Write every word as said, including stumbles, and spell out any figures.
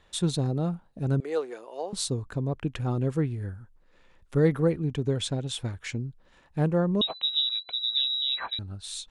Susanna and Amelia also come up to town every year, very greatly to their satisfaction, and are most